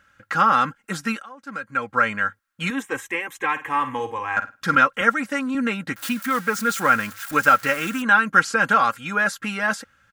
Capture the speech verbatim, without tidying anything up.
Com is the ultimate no-brainer. Use the Stamps dot com mobile app to mail everything you need to keep your business running with up to eighty-nine percent off U S P S